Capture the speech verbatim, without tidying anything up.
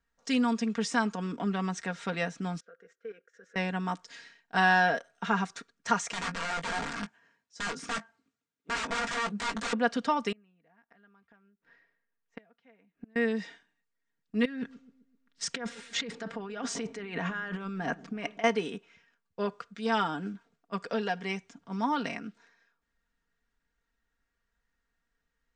åttio någonting procent om, om man ska följa någon statistik så säger de att uh, har haft taskiga dagar. Så snart man blir totalt in i det. Eller man kan säga okej, okay, nu, nu ska jag skifta på. Jag sitter i det här rummet med Eddie och Björn och Ulla-Britt och Malin.